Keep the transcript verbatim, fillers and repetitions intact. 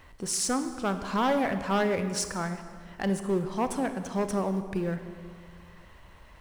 The sun climbed higher and higher in the sky, and it grew hotter and hotter on the pier.